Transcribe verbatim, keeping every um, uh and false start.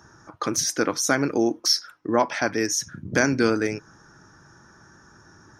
consisted of Simon Oakes, Rob Heavis, Ben Durling,